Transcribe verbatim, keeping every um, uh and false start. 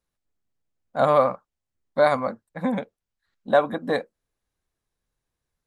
اه، فاهمك. لا بجد.